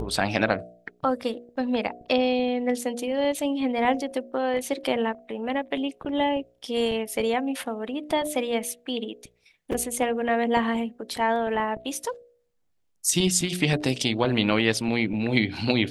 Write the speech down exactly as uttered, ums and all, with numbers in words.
O sea, en general. Ok, pues mira, en el sentido de eso en general, yo te puedo decir que la primera película que sería mi favorita sería Spirit. No sé si alguna vez las has escuchado o las has visto. Sí, sí, fíjate que igual mi novia es muy, muy, muy